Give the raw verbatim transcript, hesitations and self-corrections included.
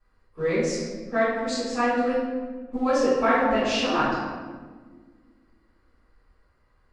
"Griggs?" cried Chris excitedly. "Who was it fired that shot?"